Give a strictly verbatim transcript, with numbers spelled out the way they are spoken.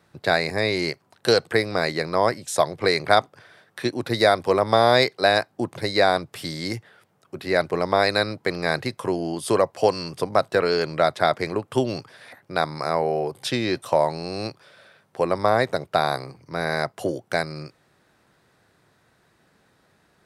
ใจให้เกิดเพลงใหม่อย่างน้อยอีกสองเพลงครับคืออุทยานผลไม้และอุทยานผีอุทยานผลไม้นั้นเป็นงานที่ครูสุรพลสมบัติเจริญราชาเพลงลูกทุ่งนำเอาชื่อของผลไม้ต่างๆมาผูกกัน